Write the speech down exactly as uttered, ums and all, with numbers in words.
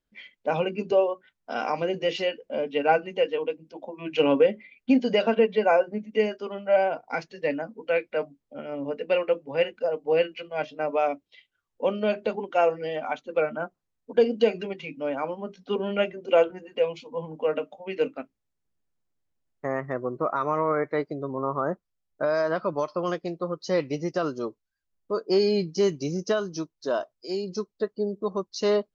তাহলে কিন্তু আ আমাদের দেশের আ যে রাজনীতি আছে ওটা কিন্তু খুবই উজ্জ্বল হবে। কিন্তু দেখা যায় যে রাজনীতিতে তরুণরা আসতে চায় না। ওটা একটা আ হতে পারে ওটা ভয়ের কা ভয়ের জন্য আসে না বা অন্য একটা কোনো কারণে আসতে পারে না। ওটা কিন্তু একদমই ঠিক নয়। আমার মতে তরুণরা কিন্তু রাজনীতিতে অংশগ্রহণ করাটা খুবই দরকার। হ্যাঁ হ্যাঁ বন্ধু, আমারও এটাই কিন্তু মনে হয়। আহ, দেখো বর্তমানে কিন্তু হচ্ছে ডিজিটাল যুগ। তো এই যে ডিজিটাল যুগটা, এই যুগটা কিন্তু হচ্ছে